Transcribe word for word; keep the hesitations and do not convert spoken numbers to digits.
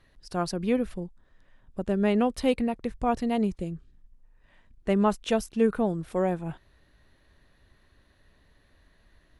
Stars are beautiful, but they may not take an active part in anything. They must just look on forever.